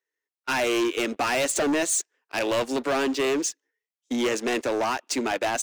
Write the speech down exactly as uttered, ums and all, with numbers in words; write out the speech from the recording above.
I am biased on this. I love LeBron James. He has meant a lot to my basketball.